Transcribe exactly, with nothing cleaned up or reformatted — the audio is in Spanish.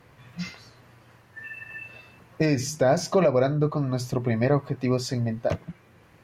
Estás colaborando con nuestro primer objetivo segmentado.